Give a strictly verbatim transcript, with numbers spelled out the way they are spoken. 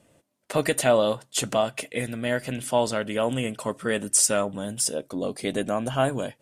Pocatello, Chubbuck, and American Falls are the only incorporated settlements located on the highway.